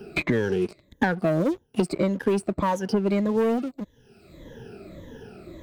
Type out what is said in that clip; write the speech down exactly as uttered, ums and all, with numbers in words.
journey. Our goal is to increase the positivity in the world.